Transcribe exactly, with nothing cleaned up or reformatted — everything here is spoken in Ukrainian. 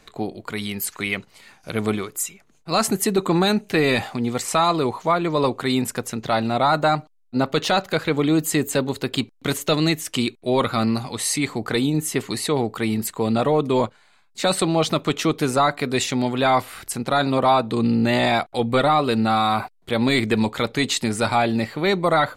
Української революції. Власне, ці документи, універсали, ухвалювала Українська Центральна Рада. На початках революції це був такий представницький орган усіх українців, усього українського народу. Часом можна почути закиди, що, мовляв, Центральну Раду не обирали на прямих демократичних загальних виборах.